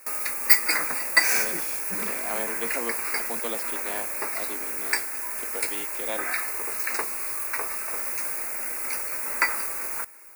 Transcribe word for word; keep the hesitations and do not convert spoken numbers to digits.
Eh, a ver, déjame apunto las que ya adiviné, que perdí, que era la...